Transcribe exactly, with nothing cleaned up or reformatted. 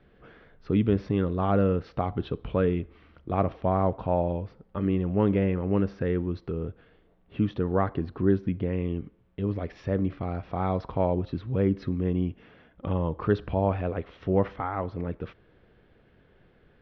So you've been seeing a lot of stoppage of play, a lot of foul calls. I mean, in one game, I want to say it was the Houston Rockets Grizzly game. It was like seventy-five fouls called, which is way too many. Uh, Chris Paul had like four fouls in like the